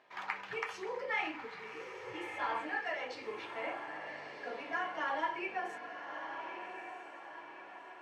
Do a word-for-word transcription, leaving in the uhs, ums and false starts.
ही चूक नाही तुझी, ही साजरं करायची गोष्ट आहे. कविता कालातीत असते.